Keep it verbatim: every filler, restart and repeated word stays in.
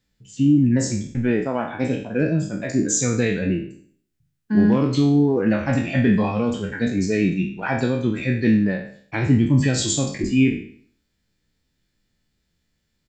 في الناس اللي بتحب طبعا الحاجات الحراقه، فالاكل الاسيوي ده يبقى ليه. امم. وبرده لو حد بيحب البهارات والحاجات اللي زي دي، وحد برده بيحب ال- الحاجات اللي بيكون فيها صوصات كتير.